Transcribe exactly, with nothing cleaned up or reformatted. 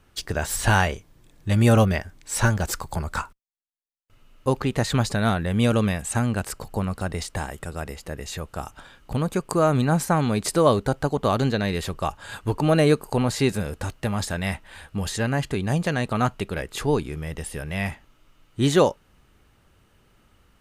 きください。レミオロメンさんがつここのか。お送りいたしましたのはレミオロメンさんがつここのかでした。いかがでしたでしょうか。この曲は皆さんも一度は歌ったことあるんじゃないでしょうか。僕もね、よくこのシーズン歌ってましたね。もう知らない人いないんじゃないかなってくらい超有名ですよね。以上。